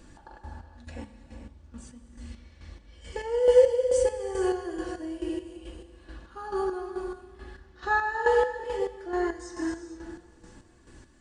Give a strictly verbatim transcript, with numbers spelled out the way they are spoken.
Okay, let's see. Isn't lovely all alone? Hide me the glass room.